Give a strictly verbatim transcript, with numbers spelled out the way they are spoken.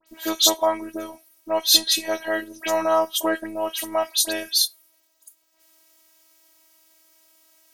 I felt so hungry though. Rob thinks he had heard the drawn-out, scraping noise from Matt upstairs.